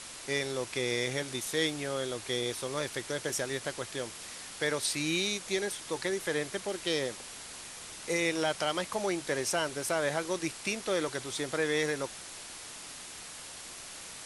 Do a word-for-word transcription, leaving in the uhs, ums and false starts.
en lo que es el diseño, en lo que son los efectos especiales y esta cuestión. Pero sí tiene su toque diferente porque eh, la trama es como interesante, ¿sabes? Algo distinto de lo que tú siempre ves, de lo